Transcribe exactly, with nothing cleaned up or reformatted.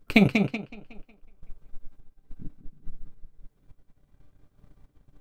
King, king, king, king, king, king.